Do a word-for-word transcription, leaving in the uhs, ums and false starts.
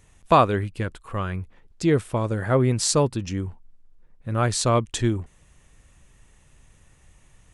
"Father," he kept crying, "dear father, how he insulted you." And I sobbed too.